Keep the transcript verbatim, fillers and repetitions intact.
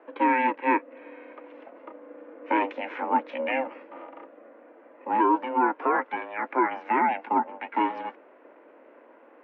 Thank you for what you do. We all do our part, and your part is very important because